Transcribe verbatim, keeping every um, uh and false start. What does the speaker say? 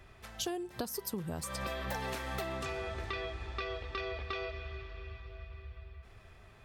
Schön, dass du zuhörst.